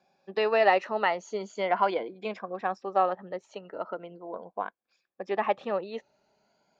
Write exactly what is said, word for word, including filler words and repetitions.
对未来充满信心，然后也一定程度上塑造了他们的性格和民族文化，我觉得还挺有意思。